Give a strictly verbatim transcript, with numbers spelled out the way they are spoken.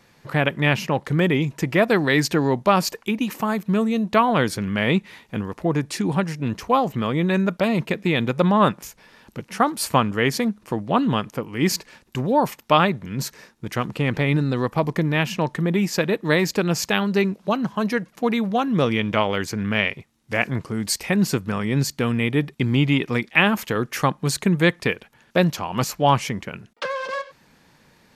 The Democratic National Committee together raised a robust eighty-five million dollars in May and reported two hundred twelve million dollars in the bank at the end of the month. But Trump's fundraising, for one month at least, dwarfed Biden's. The Trump campaign and the Republican National Committee said it raised an astounding one hundred forty-one million dollars in May. That includes tens of millions donated immediately after Trump was convicted. Ben Thomas, Washington.